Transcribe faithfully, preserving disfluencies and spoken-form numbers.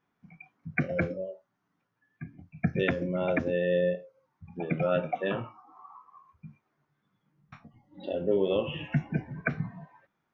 Luego, tema de debate. Saludos.